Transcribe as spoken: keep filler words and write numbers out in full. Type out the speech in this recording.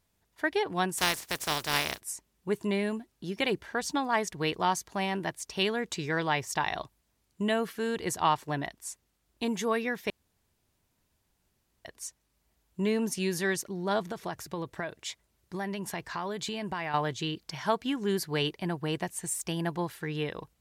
Forget one-size-fits-all diets. With Noom, you get a personalized weight loss plan that's tailored to your lifestyle. No food is off-limits. Enjoy your favorites. Noom's users love the flexible approach, blending psychology and biology to help you lose weight in a way that's sustainable for you.